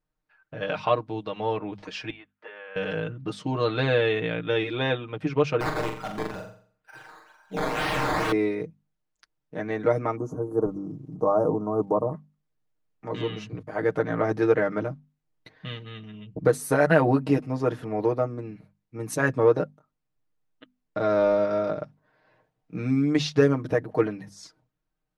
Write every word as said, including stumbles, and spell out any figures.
آه، حرب ودمار وتشريد، آه، بصورة لا لا لا ما فيش بشر يقدر يحملها. يعني يعني الواحد ما عندوش حاجة غير الدعاء وان هو يتبرع. ما اظنش ان مم. في حاجة تانية الواحد يقدر يعملها. مم. مم. بس انا وجهة نظري في الموضوع ده من من ساعة ما بدأ، آه مش دايما بتعجب كل الناس.